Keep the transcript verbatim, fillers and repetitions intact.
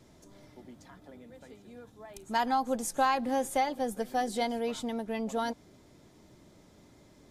Badenoch, who described herself as the first generation immigrant, joined